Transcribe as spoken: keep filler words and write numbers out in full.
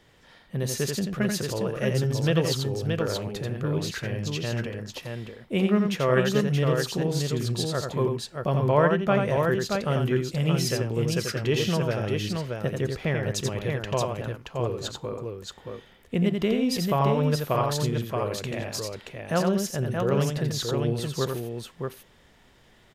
an assistant principal at Edmonds Middle School in Burlington, who is transgender. Ingram charged that middle school students are, quote, bombarded by efforts to undo any semblance of traditional values that their parents might have taught them, close quote. In the days in the following days the Fox News broadcast, broadcast, Ellis and the Burlington schools were